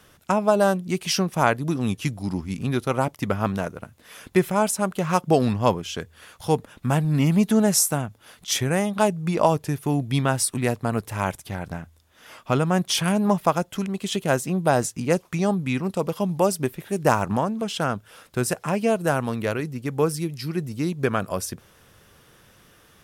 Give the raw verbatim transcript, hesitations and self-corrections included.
اولا یکیشون فردی بود، اون یکی گروهی. این دوتا ربطی به هم ندارن. به فرض هم که حق با اونها باشه. خب من نمیدونستم چرا اینقدر بی‌عاطفه و بی‌مسئولیت منو طرد کردن. حالا من چند ماه فقط طول میکشه که از این وضعیت بیام بیرون تا بخوام باز به فکر درمان باشم. تازه اگر درمانگرای دیگه باز یه جور دیگه به من آسیب.